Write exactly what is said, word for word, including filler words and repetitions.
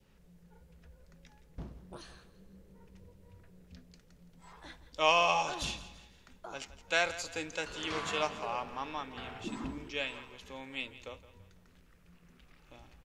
Oh, al terzo tentativo ce la fa. Mamma mia, mi sento un genio in questo momento.